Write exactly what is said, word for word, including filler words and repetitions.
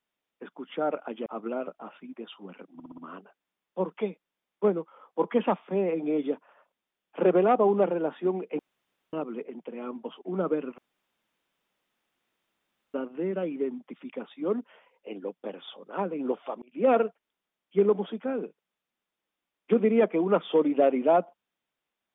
escuchar a hablar así de su hermana. ¿Por qué? Bueno, porque esa fe en ella revelaba una relación entrañable entre ambos, una verdadera identificación en lo personal, en lo familiar y en lo musical. Yo diría que una solidaridad